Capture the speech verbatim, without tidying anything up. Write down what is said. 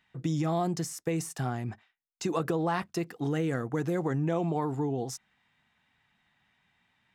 beyond space-time, to a galactic layer where there were no more rules.